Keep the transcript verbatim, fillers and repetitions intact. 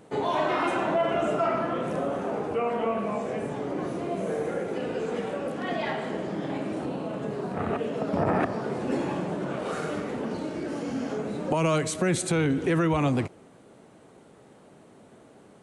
What I express to everyone in the